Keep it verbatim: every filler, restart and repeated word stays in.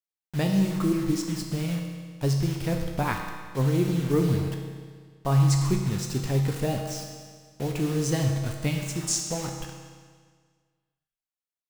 Many a good businessman has been kept back or even ruined by his quickness to take offense or to resent a fancied slight.